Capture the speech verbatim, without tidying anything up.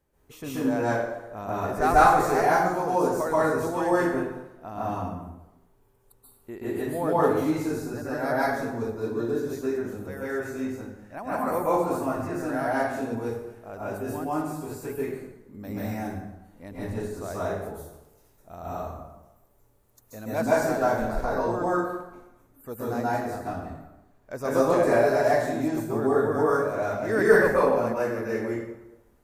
that uh, is obviously applicable, it's part of the story, but um, it, it's more of Jesus' interaction with the religious leaders and the Pharisees, and, and I want to focus on his interaction with uh, this one specific man and his disciples. Uh, and a message I've entitled "Work for the Night is Coming." As I looked at it, I actually used the word "work" uh, a year ago on Labor Day week.